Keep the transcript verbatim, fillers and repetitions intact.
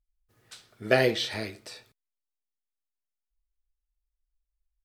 wijsheid.